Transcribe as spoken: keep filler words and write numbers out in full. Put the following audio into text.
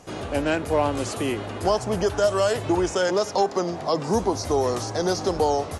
and then put on the speed. Once we get that right, do we say, let's open a group of stores in Istanbul